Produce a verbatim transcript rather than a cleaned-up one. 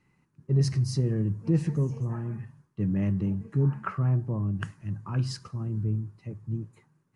It is considered a difficult climb, demanding good crampon and ice climbing technique.